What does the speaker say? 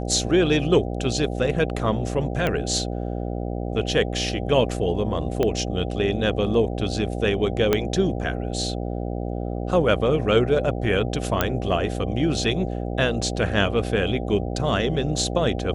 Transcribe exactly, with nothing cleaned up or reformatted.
gifts really looked as if they had come from Paris. The checks she got for them unfortunately never looked as if they were going to Paris. However, Rhoda appeared to find life amusing and to have a fairly good time in spite of